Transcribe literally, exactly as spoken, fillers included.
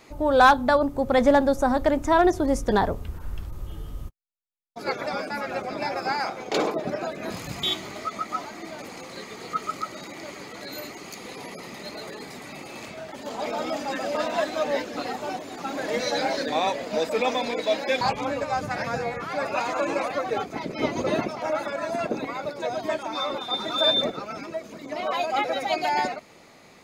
Lock down కు ప్రజలందరూ సహకరించాలని సూచిస్తున్నారు.